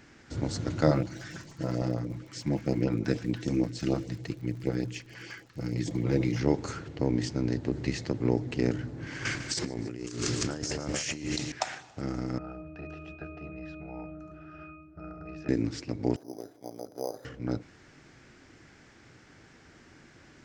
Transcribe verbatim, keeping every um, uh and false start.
Smo skakali, smo pa imeli definitivno celotni tekmi preveč izgubljenih žog. To mislim, da je tudi tisto bilo, kjer smo bili najslabši. V tretji četrtini smo izredno slabo izgubili smo nadzor nad